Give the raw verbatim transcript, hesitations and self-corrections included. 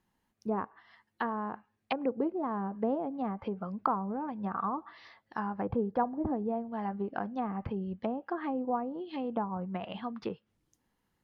Dạ, à, em được biết là bé ở nhà thì vẫn còn rất là nhỏ. À, vậy thì trong cái thời gian mà làm việc ở nhà thì bé có hay quấy hay đòi mẹ không chị?